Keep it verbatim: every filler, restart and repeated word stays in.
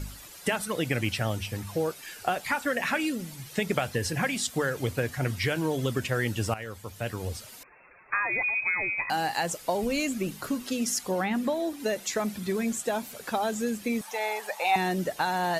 definitely going to be challenged in court. Uh, Catherine, how do you think about this, and how do you square it with a kind of general libertarian desire for federalism? Uh, as always, the kooky scramble that Trump doing stuff causes these days, and uh,